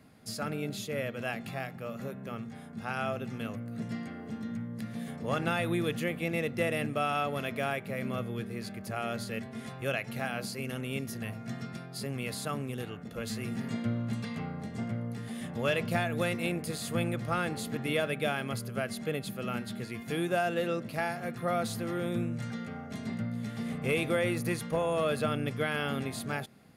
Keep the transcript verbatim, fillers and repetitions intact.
Sonny and Cher, but that cat got hooked on powdered milk. One night we were drinking in a dead-end bar when a guy came over with his guitar, said, "You're that cat I seen on the internet. Sing me a song, you little pussy." Well, the cat went in to swing a punch, but the other guy must have had spinach for lunch, 'cause he threw that little cat across the room. He grazed his paws on the ground, he smashed